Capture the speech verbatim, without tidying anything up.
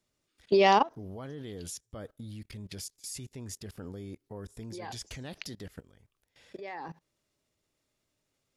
Yeah. what it is, but you can just see things differently, or things are just Yes. connected differently. Yeah.